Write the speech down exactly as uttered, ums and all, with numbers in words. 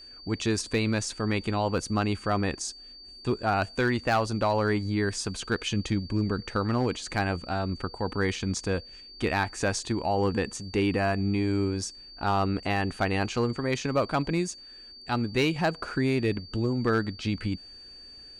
which is famous for making all of its money from its th- uh, thirty thousand dollars a year subscription to Bloomberg Terminal, which is kind of um, for corporations to get access to all of its data, news, um, and financial information about companies. Um, they have created Bloomberg G P T.